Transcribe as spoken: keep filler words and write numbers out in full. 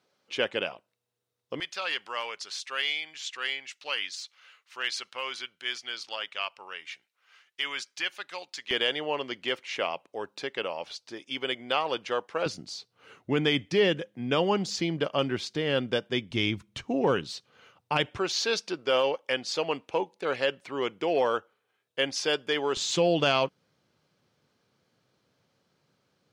Check it out. Let me tell you, bro, it's a strange, strange place for a supposed business-like operation. It was difficult to get anyone in the gift shop or ticket office to even acknowledge our presence. When they did, no one seemed to understand that they gave tours. I persisted, though, and someone poked their head through a door and said they were sold out